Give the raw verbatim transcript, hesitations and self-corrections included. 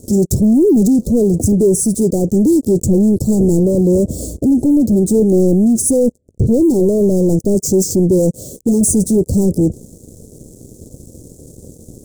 的同没托了级别是觉得的那个传音看哪了了，你公的同学呢，你是可哪了了，老大其实别，要是就看给。